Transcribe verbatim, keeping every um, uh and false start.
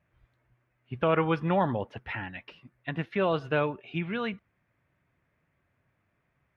He thought it was normal to panic and to feel as though he really